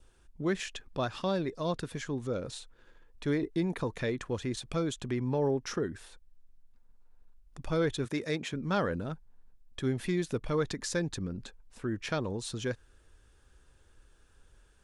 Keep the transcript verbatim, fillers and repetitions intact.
wished by highly artificial verse to inculcate what he supposed to be moral truth. The poet of The Ancient Mariner, to infuse the poetic sentiment through channels suggest